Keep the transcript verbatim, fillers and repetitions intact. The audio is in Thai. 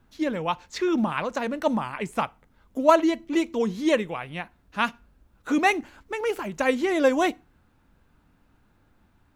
เฮี้ยเลยวะชื่อหมาแล้วใจแม่งก็หมาไอสัตว์กูว่าเรียกเรียกตัวเฮี้ยดีกว่าอย่างเงี้ยฮะคือแม่งแม่งไม่ใส่ใจเฮี้ยเลยเว้ย